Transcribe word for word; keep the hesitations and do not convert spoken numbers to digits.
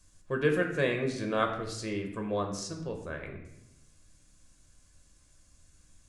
For different things do not proceed from one simple thing,